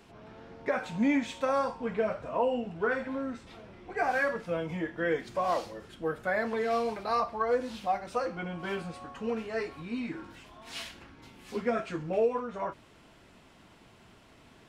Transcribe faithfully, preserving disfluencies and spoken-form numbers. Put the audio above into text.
Got your new stuff, we got the old regulars. We got everything here at Greg's Fireworks. We're family owned and operated. Like I say, been in business for twenty-eight years. We got your mortars, our